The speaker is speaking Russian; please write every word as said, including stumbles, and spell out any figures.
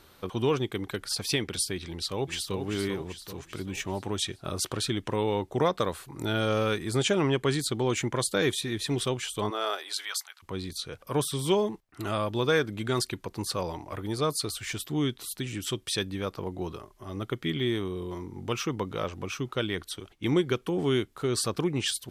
художниками, как со всеми представителями сообщества. Вы вот в предыдущем вопросе спросили про кураторов. Изначально у меня позиция была очень простая, и всему сообществу она известна, эта позиция. Россельзо обладает гигантским потенциалом. Организация существует с тысяча девятьсот пятьдесят девятого года. Накопили большой багаж, большую коллекцию. И мы готовы к сотрудничеству